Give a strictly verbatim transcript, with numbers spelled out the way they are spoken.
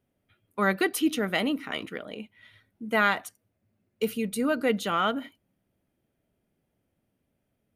or a good teacher of any kind, really, that if you do a good job,